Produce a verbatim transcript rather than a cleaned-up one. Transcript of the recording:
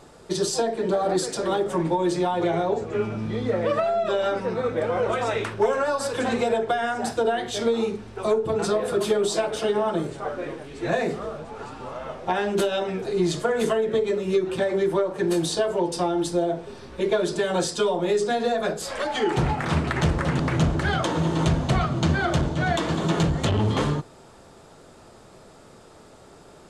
He's a second artist tonight from Boise, Idaho. And, um, where else could you get a band that actually opens up for Joe Satriani? Hey. And um, he's very, very big in the U K. We've welcomed him several times there. He goes down a storm. Here's Ned Evans. Thank you.